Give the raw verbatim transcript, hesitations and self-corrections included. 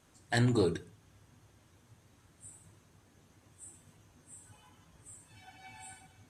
And good.